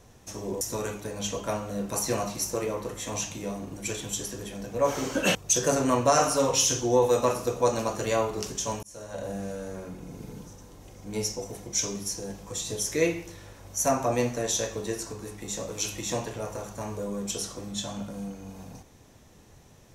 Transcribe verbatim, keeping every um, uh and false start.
Historii, tutaj nasz lokalny pasjonat historii, autor książki o wrześniu tysiąc dziewięćset trzydziestego dziewiątego roku. Przekazał nam bardzo szczegółowe, bardzo dokładne materiały dotyczące e, miejsc pochówku przy ulicy Kościerskiej. Sam pamięta jeszcze jako dziecko, gdy w pięćdziesiątych latach tam były przez Chojniczan e,